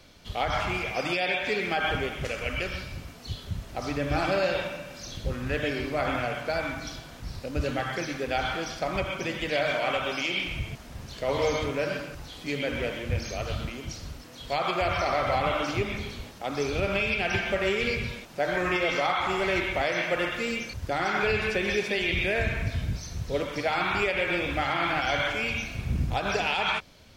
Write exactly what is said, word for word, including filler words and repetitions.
ஆட்சி அதிகாரத்தில் மாற்றம் ஏற்பட வேண்டும். அவ்விதமாக ஒரு நிலைமை உருவாகினால்தான் நமது மக்கள் இந்த நாட்டில் சம பிரச்சனையாக வாழ முடியும், கௌரவத்துடன் சுயமரியாதையுடன் வாழ முடியும், பாதுகாப்பாக வாழ முடியும். அந்த இளமையின் அடிப்படையில் தங்களுடைய வாக்குகளை பயன்படுத்தி தாங்கள் தெரிவு செய்கின்ற ஒரு பிராந்திய அல்லது மாகாண ஆட்சி, அந்த ஆட்சி